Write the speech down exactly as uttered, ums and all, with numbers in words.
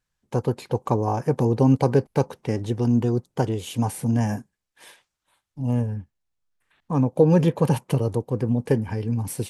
た時とかは、やっぱうどん食べたくて自分で売ったりしますね。ええ。あの、小麦粉だったらどこでも手に入ります